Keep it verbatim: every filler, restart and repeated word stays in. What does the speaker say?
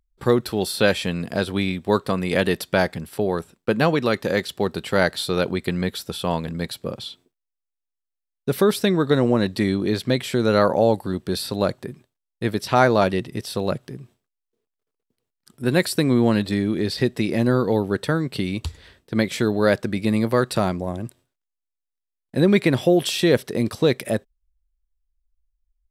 Pro Tools session as we worked on the edits back and forth, but now we'd like to export the tracks so that we can mix the song in Mixbus. The first thing we're going to want to do is make sure that our all group is selected. If it's highlighted, it's selected. The next thing we want to do is hit the enter or return key to make sure we're at the beginning of our timeline. And then we can hold shift and click at